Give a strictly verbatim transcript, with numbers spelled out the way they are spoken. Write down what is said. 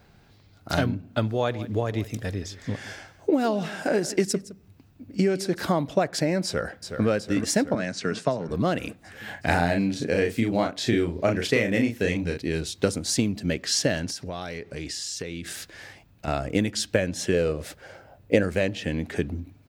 Um, and, and why do you, why do you think that is? Well, it's, it's a you know it's a complex answer, but the simple answer is follow the money. And uh, if you want to understand anything that is doesn't seem to make sense, why a safe, uh, inexpensive intervention could